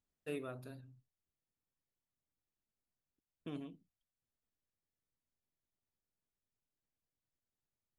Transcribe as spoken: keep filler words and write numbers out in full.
सही बात है। हम्म हम्म।